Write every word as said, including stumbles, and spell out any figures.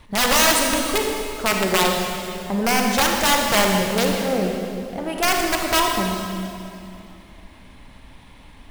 Now rise and be quick, called the wife, and the man jumped out of bed in a great hurry and began to look about him.